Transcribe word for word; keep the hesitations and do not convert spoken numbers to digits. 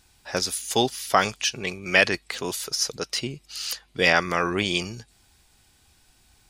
has a full functioning medical facility where Marine